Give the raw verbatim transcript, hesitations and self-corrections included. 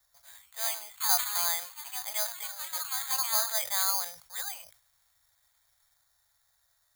during this tough time. I know things are kind of hard right now, and really